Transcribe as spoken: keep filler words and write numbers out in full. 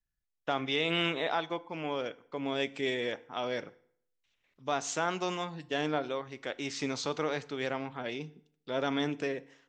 También eh, algo como de, como de que, a ver, basándonos ya en la lógica, y si nosotros estuviéramos ahí, claramente.